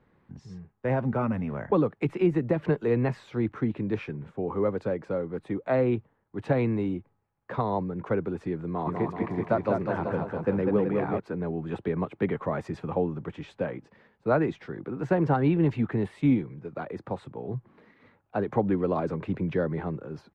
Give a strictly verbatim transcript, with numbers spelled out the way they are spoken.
Mm. They haven't gone anywhere. Well, look, it is a definitely a necessary precondition for whoever takes over to, A, retain the calm and credibility of the markets, because if that doesn't happen, then they will be out and there will just be a much bigger crisis for the whole of the British state. So that is true. But at the same time, even if you can assume that that is possible, and it probably relies on keeping Jeremy Hunt as